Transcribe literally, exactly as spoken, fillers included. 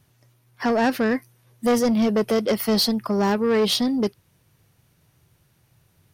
However, this inhibited efficient collaboration between